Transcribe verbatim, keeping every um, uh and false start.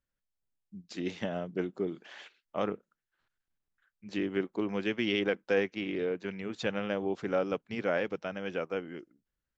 जी हाँ, बिल्कुल। और जी बिल्कुल, मुझे भी यही लगता है कि अ, जो न्यूज़ चैनल है वो फिलहाल अपनी राय बताने में ज्यादा